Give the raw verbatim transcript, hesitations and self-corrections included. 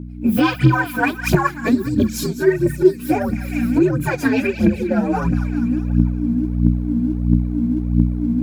That was right, Chuck. I think it's cheaper this week, so we will touch on everything as we go along.